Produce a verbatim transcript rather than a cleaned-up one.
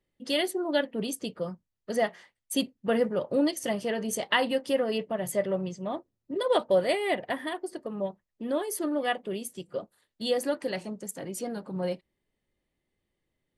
quieres un lugar turístico. O sea, si, por ejemplo, un extranjero dice, ay, yo quiero ir para hacer lo mismo, no va a poder. Ajá, justo como no es un lugar turístico. Y es lo que la gente está diciendo, como de,